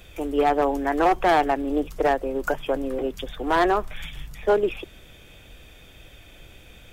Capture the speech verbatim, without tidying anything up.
enviado una nota a la ministra de Educación y Derechos Humanos solicitando